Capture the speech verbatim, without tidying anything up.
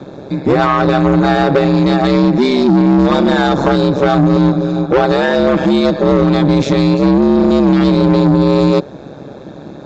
يعلم ما بين أيديهم وما خلفهم ولا يحيطون بشيء من علمه